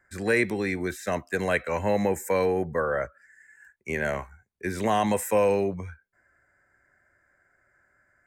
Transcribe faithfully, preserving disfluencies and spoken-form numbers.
label you with something like a homophobe or a, you know, Islamophobe.